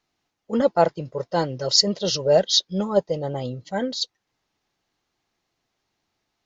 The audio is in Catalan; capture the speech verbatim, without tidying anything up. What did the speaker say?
Una part important dels centres oberts no atenen a infants